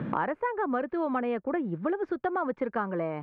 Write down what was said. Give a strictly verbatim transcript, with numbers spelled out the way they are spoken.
அரசாங்க மருத்துவமனைய கூட இவ்வளவு சுத்தமா வச்சிருக்காங்களே.